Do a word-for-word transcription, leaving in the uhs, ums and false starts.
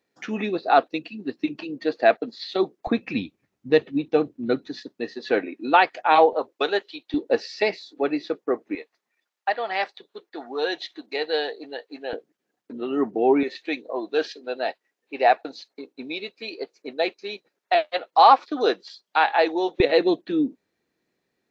truly without thinking. The thinking just happens so quickly that we don't notice it necessarily. Like our ability to assess what is appropriate. I don't have to put the words together in a in a, in a laborious string. Oh, this and then that. It happens immediately. It's innately, and afterwards, I, I will be able to